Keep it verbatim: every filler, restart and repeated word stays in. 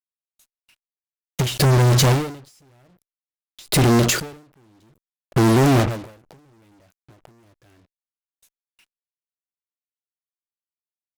Ekitongole kya U N H C R kiturimu nikihwera empungi omu mwaka gwa rukumi rwenda makumi ataano.